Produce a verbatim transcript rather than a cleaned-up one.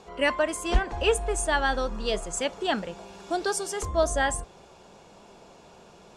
reaparecieron este sábado diez de septiembre junto a sus esposas